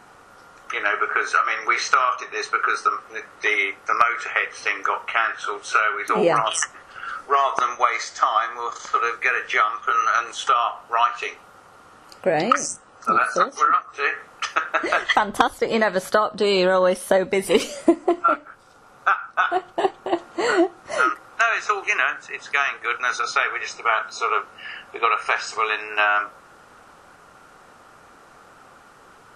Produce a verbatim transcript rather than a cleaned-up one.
You know, because, I mean, we started this because the the, the Motorhead thing got cancelled, so we thought yeah. rather, rather than waste time, we'll sort of get a jump and, and start writing. Great. So that's, that's what we're up to. Fantastic. You never stop, do you? You're always so busy. no. um, no, it's all, you know, it's, it's going good, and as I say, we're just about to sort of, we've got a festival in... Um,